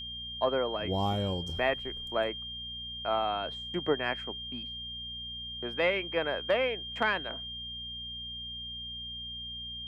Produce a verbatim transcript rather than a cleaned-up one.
other like wild magic, like uh, supernatural beasts, because they ain't gonna, they ain't trying to